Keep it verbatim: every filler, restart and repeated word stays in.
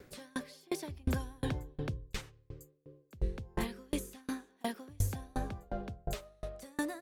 시작인 걸 알고 있어 알고 있어 두 눈